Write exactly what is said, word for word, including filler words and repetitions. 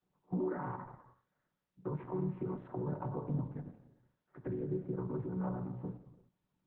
Hurá! Doškolíš jeho skóre a to inokem, který je věky rozložil na lavice.